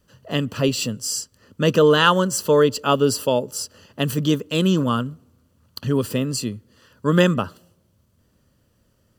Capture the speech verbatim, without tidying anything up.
and patience. Make allowance for each other's faults and forgive anyone who offends you. Remember,